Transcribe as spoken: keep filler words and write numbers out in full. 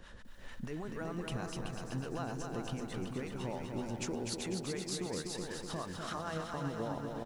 They went round the castle, and at last they came to a great hall where the Troll's two great swords hung high up on the wall.